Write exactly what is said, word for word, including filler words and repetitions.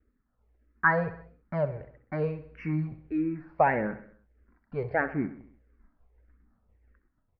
I M A G E fire 点下去。